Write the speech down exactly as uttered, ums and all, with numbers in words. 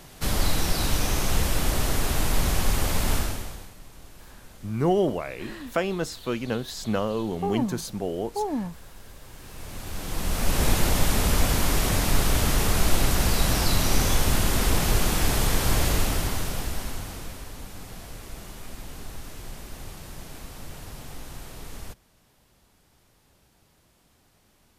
Norway, famous for, you know, snow and oh. winter sports. Oh.